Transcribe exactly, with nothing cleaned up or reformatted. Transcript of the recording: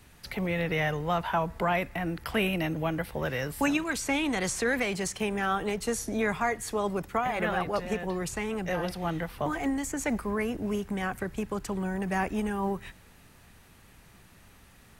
community. I love how bright and clean and wonderful it is. Well, so. You were saying that a survey just came out, and it just, your heart swelled with pride really about what did. people were saying about it. It was wonderful. Well, and this is a great week, Matt, for people to learn about, you know,